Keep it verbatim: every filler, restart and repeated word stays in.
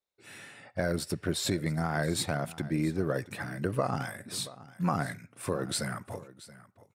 as the perceiving eyes have to be the right kind of eyes. Mine, for example.